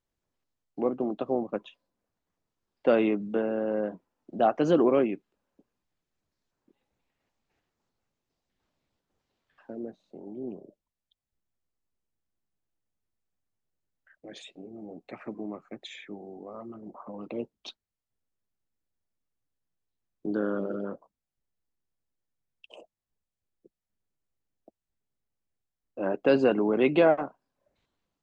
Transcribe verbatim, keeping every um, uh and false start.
برضه منتخبه ما خدش. طيب آه، ده اعتزل قريب. خمس سنين. خمس سنين ومنتخبه ما خدش وعمل محاولات. ده اعتزل ورجع.